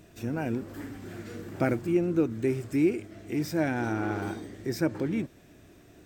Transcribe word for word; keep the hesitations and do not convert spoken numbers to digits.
partiendo desde esa, esa política.